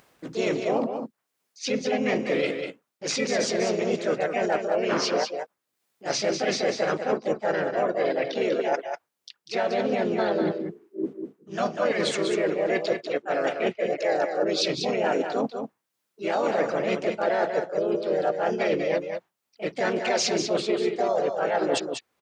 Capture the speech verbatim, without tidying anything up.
tiempo, simplemente decirle al señor ministro que acá en la provincia las empresas de transporte están al borde de la quiebra, ya venían mal, no pueden subir el boleto que para la gente de cada provincia es muy alto, y ahora con este parate producto de la pandemia están casi imposibilitados de pagar los